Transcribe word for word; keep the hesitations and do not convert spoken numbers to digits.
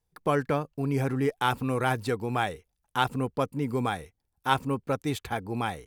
एकपल्ट उनीहरूले आफ्नो राज्य गुमाए, आफ्नो पत्नी गुमाए, आफ्नो प्रतिष्ठा गुमाए।